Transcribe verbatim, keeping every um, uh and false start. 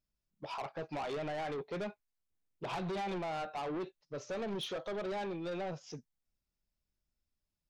بحركات معينه يعني وكده، لحد يعني ما اتعودت. بس انا مش يعتبر يعني ان انا س-